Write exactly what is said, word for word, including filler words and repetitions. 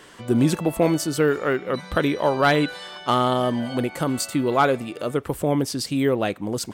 The musical performances are, are, are pretty all right. Um, when it comes to a lot of the other performances here, like Melissa